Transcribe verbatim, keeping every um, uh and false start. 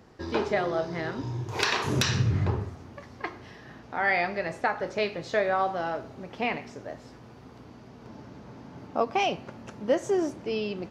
detail of him. All right, I'm gonna stop the tape and show you all the mechanics of this. Okay, this is the